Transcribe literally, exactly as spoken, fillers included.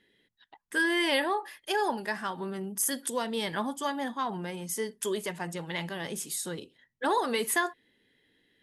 对，然后因为我们刚好我们是住外面，然后住外面的话，我们也是租一间房间，我们两个人一起睡。然后我每次要